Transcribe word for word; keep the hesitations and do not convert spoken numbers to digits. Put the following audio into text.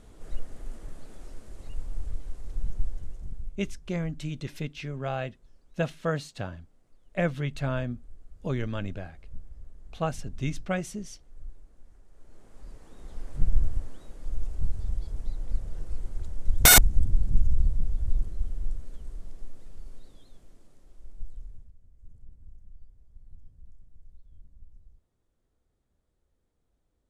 It's guaranteed to fit your ride the first time, every time, or your money back. Plus, at these prices,